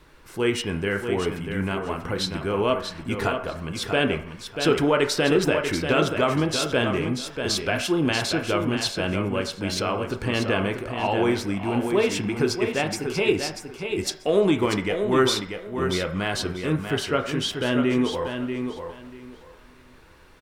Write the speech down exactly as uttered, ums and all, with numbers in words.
inflation, and therefore, inflation, if you do not want prices to go up, you cut government spending. So to what extent is that true? Does government spending, especially massive government spending like we saw with the pandemic, always lead to inflation? Because if that's the case, it's only going to get worse when we have massive infrastructure spending or